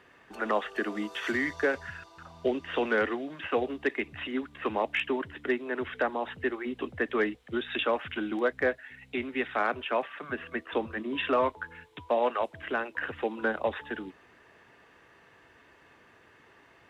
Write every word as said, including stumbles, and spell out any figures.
einen Asteroid fliegen und so eine Raumsonde gezielt zum Absturz bringen auf diesem Asteroid. Und dann schauen die Wissenschaftler, schauen, inwiefern schaffen wir es mit so einem Einschlag, die Bahn abzulenken von einem Asteroid.